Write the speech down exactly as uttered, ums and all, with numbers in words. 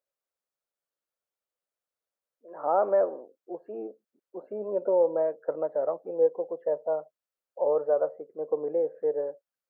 हाँ, मैं उसी उसी में तो मैं करना चाह रहा हूँ कि मेरे को कुछ ऐसा और ज़्यादा सीखने को मिले, फिर